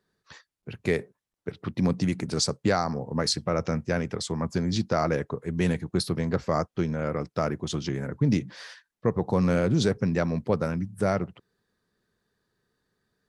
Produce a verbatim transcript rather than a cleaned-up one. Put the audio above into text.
perché per tutti i motivi che già sappiamo, ormai si parla da tanti anni di trasformazione digitale, ecco, è bene che questo venga fatto in realtà di questo genere. Quindi proprio con Giuseppe andiamo un po' ad analizzare tutto